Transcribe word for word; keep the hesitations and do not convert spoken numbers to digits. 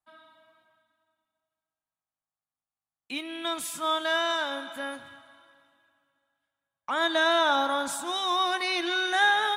إن الصلاة على رسول الله